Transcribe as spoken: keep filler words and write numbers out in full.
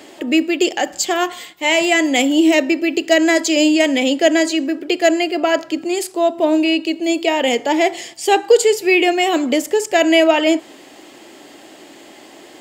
BPT अच्छा है या नहीं है, बीपीटी करना चाहिए या नहीं करना चाहिए, बीपीटी करने के बाद कितने स्कोप होंगे, कितने क्या रहता है, सब कुछ इस वीडियो में हम डिस्कस करने वाले हैं।